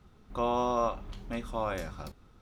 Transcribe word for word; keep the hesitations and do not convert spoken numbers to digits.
ก็ไม่ค่อยอะครับ